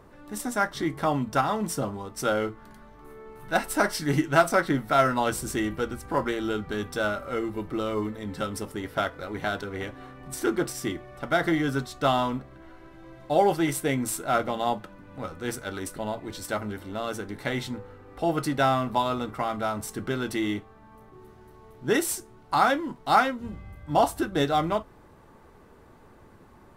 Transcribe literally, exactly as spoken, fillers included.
this has actually calmed down somewhat, so that's actually that's actually very nice to see, but it's probably a little bit uh, overblown in terms of the effect that we had over here. It's still good to see. Tobacco usage down, all of these things uh, gone up, well, this at least gone up, which is definitely nice. Education, poverty down, violent crime down, stability. This, I'm, I'm, must admit, I'm not